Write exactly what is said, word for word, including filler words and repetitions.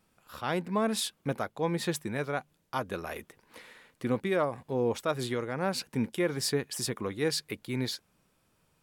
Χάιντμαρς μετακόμισε στην έδρα Adelaide, την οποία ο Στάθης Γεωργανάς την κέρδισε στις εκλογές εκείνης